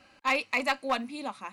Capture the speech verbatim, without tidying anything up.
ไอไอจะกวนพี่เหรอคะ